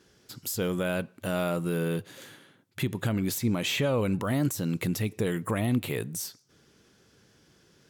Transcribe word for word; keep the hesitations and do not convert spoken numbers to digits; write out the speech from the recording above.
so that uh, the people coming to see my show in Branson can take their grandkids.